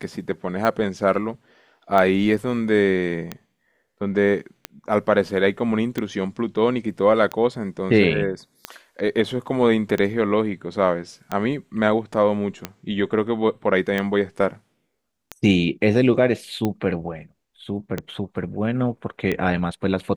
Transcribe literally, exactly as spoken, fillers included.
que si te pones a pensarlo, ahí es donde, donde al parecer hay como una intrusión plutónica y toda la cosa, Sí, entonces e- eso es como de interés geológico, ¿sabes? A mí me ha gustado mucho y yo creo que vo- por ahí también voy a estar. sí, ese lugar es súper bueno, súper, súper bueno porque además pues las